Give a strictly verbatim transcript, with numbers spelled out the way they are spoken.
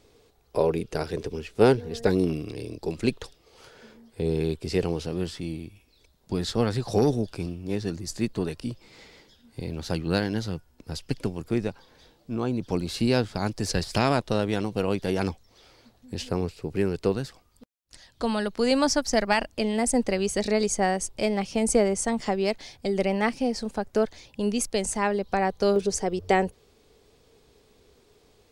Ahorita agente municipal, están en, en conflicto. Eh, quisiéramos saber si, pues ahora sí, Jojo, que es el distrito de aquí, eh, nos ayudara en ese aspecto, porque ahorita no hay ni policías, antes estaba todavía no, pero ahorita ya no. Estamos sufriendo de todo eso. Como lo pudimos observar en las entrevistas realizadas en la agencia de San Javier, el drenaje es un factor indispensable para todos los habitantes.